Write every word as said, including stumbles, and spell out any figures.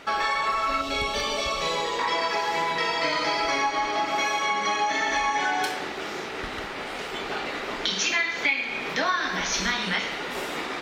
いちばん線ドアが閉まります。